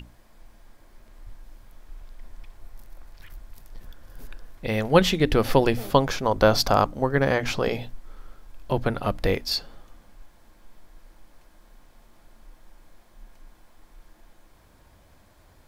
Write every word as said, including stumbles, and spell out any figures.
And once you get to a fully functional desktop, we're going to actually open updates.